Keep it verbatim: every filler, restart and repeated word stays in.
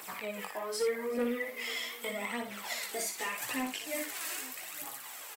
walk-in closet or whatever, and I have this backpack here.